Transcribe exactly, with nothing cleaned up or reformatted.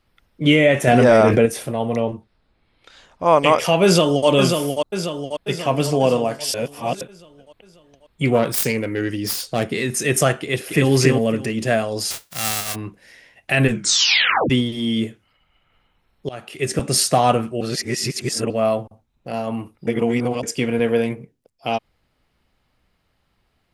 Yeah, it's animated, Yeah. but it's phenomenal. Oh, It no. covers a lot of it covers a lot of like surf art you won't see in the movies. Like it's it's like it fills in a lot of details. Um, and it's the like it's got the start of all this as well. Um, they got all the way it's given and everything. Uh,